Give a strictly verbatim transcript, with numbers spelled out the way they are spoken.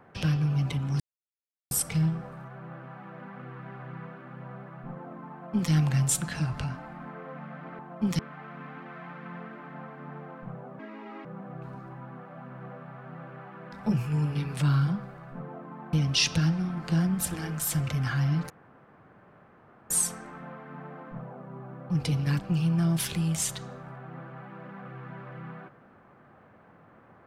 Spannung in den Muskeln und deinem ganzen Körper. Und nun nimm wahr, wie Entspannung ganz langsam den Hals und den Nacken hinauffließt